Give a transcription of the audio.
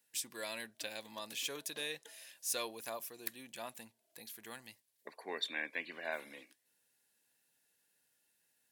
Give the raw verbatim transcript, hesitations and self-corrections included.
Super honored to have him on the show today. So without further ado, Jonathan, thanks for joining me. Of course, man. Thank you for having me.